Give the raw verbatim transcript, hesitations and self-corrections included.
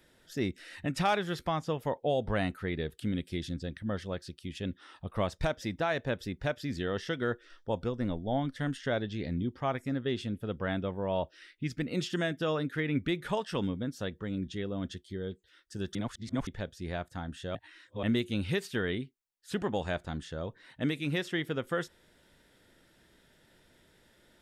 See, and Todd is responsible for all brand creative, communications, and commercial execution across Pepsi, Diet Pepsi, Pepsi Zero Sugar, while building a long-term strategy and new product innovation for the brand overall. He's been instrumental in creating big cultural movements like bringing J-Lo and Shakira to the you know, Pepsi halftime show and making history, Super Bowl halftime show, and making history for the first